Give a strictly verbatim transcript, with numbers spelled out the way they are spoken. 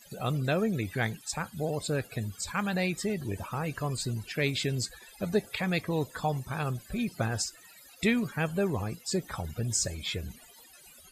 unknowingly drank tap water contaminated with high concentrations of the chemical compound P FAS do have the right to compensation.